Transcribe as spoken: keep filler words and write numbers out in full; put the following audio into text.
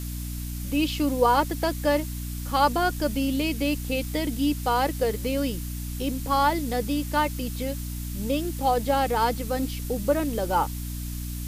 दी शुरुआत तक्कर खाबा कबीले दे खेतर गी पार करदे होई इंफाल नदी घाटी च निंगथौजा राजवंश उब्भरन लगा।